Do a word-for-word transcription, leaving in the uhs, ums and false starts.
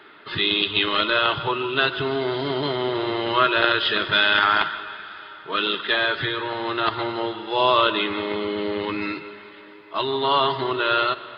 فيه ولا خلة ولا شفاعة والكافرون هم الظالمون. الله لا